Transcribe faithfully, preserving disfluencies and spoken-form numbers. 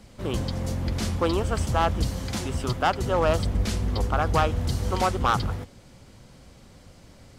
Conheça a cidade de Ciudad del Oeste, no Paraguai, no modo mapa.